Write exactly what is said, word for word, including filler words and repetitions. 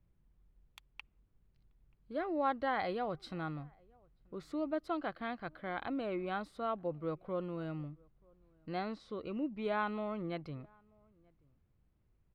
Yɛnwɔda a ɛyɛ ɔkyena no, osuo bɛtɔ nkakrankakra ama awia nso abɔ berɛ korɔ no mu, nanso emu biara no nyɛ den.